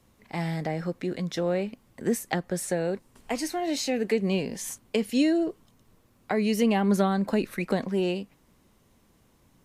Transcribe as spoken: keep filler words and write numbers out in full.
and I hope you enjoy this episode. I just wanted to share the good news. If you are using Amazon quite frequently,